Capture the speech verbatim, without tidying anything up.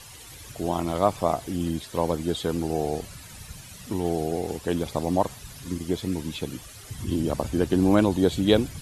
quan agafa i es troba, diguéssim, que ell ja estava mort, diguéssim, el deixa allí. I a partir d'aquell moment, el dia següent,